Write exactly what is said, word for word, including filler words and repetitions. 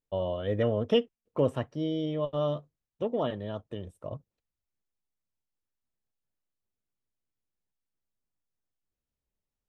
ああ、え、でも結構先は、どこまで狙ってるんですか？